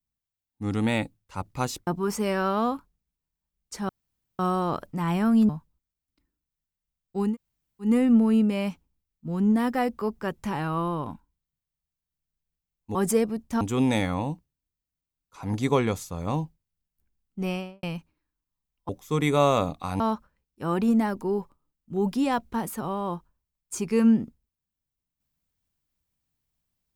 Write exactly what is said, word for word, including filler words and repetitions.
물음에 답하십. 여보세요. 저, 어, 나영이 오늘, 오늘 모임에 못 나갈 것 같아요. 뭐, 어제부터 안 좋네요. 감기 걸렸어요? 네. 목소리가 안... 어, 열이 나고 목이 아파서 지금